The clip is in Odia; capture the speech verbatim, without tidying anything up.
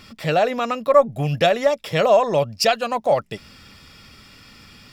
ଖେଳାଳିମାନଙ୍କର ଗୁଣ୍ଡାଳିଆ ଖେଳ ଲଜ୍ଜାଜନକ ଅଟେ।